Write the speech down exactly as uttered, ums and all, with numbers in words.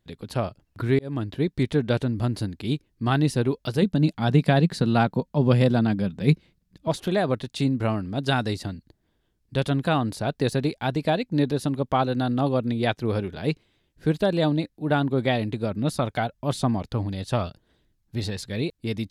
गरेको छ। गृह मन्त्री पिटर डटन भन्छन् कि मानिसहरू अझै पनि आधिकारिक सल्लाहको अवहेलना गर्दै अस्ट्रेलियाबाट चीन भ्रमणमा जाँदैछन्। डटनका अनुसार त्यसरी आधिकारिक निर्देशनको पालना नगर्ने यात्रुहरूलाई फिर्ता ल्याउने उडानको ग्यारेन्टी गर्न सरकार असमर्थ हुनेछ, विशेष गरी यदि